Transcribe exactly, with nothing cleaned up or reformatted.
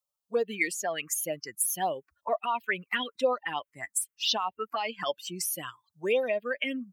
Whether you're selling scented soap or offering outdoor outfits, Shopify helps you sell. Wherever and